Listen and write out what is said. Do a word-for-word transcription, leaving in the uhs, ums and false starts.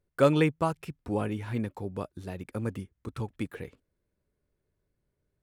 ꯀꯪꯂꯩꯄꯥꯛꯀꯤ ꯄꯨꯋꯥꯔꯤ ꯍꯥꯏꯅ ꯀꯧꯕ ꯂꯥꯏꯔꯤꯛ ꯑꯃꯗꯤ ꯄꯨꯊꯣꯛꯄꯤꯈ꯭ꯔꯦ꯫